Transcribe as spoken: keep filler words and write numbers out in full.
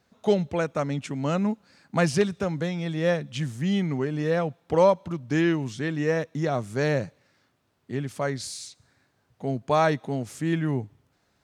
completamente humano, mas ele também ele é divino, ele é o próprio Deus, ele é Yahvé. Ele faz com o Pai, com o Filho,